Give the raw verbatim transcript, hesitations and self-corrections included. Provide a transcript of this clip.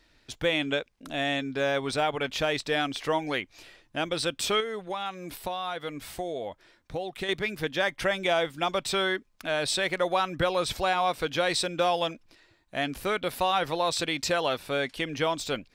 Bend and uh, was able to chase down strongly. Numbers are two, one, five and four. Paul Keeping for Jack Trengove, number two. Uh, second to one, Bella's Flower for Jason Dolan. And third to five, Velocity Teller for Kim Johnston.